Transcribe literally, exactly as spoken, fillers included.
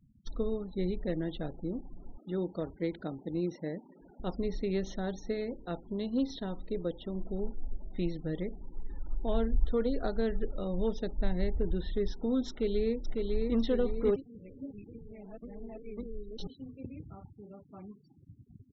तो यही कहना चाहती हूँ, जो कॉर्पोरेट कंपनीज़ है अपनी सी एस आर से अपने ही स्टाफ के बच्चों को फीस भरे, और थोड़ी अगर हो सकता है तो दूसरे स्कूल्स के लिए के लिए इंस्टेड ऑफ